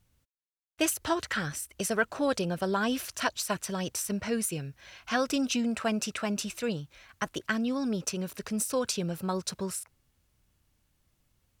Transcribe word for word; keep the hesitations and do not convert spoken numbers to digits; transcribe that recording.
This podcast is a recording of a live Touch Satellite symposium held in June twenty twenty-three at the annual meeting of the Consortium of Multiple